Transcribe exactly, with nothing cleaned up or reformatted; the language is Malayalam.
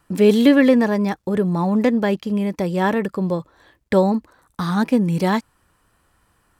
വെല്ലുവിളി നിറഞ്ഞ ഒരു മൗണ്ടൻ ബൈക്കിങ്ങിന് തയ്യാറെടുക്കുമ്പോ ടോം ആകെ നിരാ